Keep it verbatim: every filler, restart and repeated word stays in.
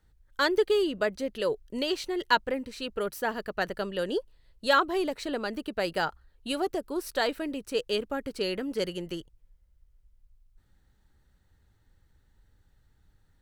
అందుకే ఈ బడ్జెట్లో నేషనల్ అప్రెంటిస్షిప్ ప్రోత్సాహక పథకంలోని యాభై లక్షల మందికి పైగా యువతకు స్టైఫండ్ ఇచ్చే ఏర్పాటు చేయడం జరిగింది.